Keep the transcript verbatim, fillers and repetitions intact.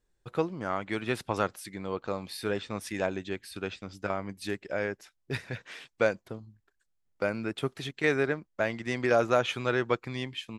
Bakalım ya, göreceğiz pazartesi günü, bakalım süreç nasıl ilerleyecek, süreç nasıl devam edecek. Evet. Ben tamam. Ben de çok teşekkür ederim. Ben gideyim biraz daha şunlara bir bakınayım.